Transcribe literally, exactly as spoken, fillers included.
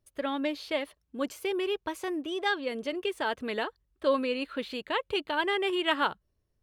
Restaurant में chef मुझसे मेरे पसंदीदा व्यंजन के साथ मिला तो मेरी खुशी का ठिकाना नहीं रहा।